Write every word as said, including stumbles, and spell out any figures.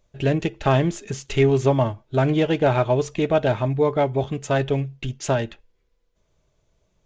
Atlantic Times ist Theo Sommer, langjähriger Herausgeber der Hamburger Wochenzeitung Die Zeit.